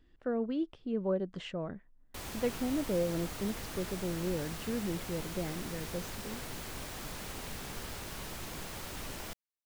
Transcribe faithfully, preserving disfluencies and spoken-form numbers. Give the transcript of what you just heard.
For a week he avoided the shore. But there came a day when his inexplicable lure drew him to it again irresistibly.